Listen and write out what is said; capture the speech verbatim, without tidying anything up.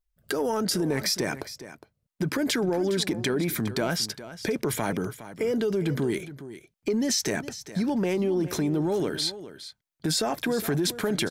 Go on to the next step. The printer rollers get dirty from dust, paper fiber, and other debris. In this step, you will manually clean the rollers. The software for this printer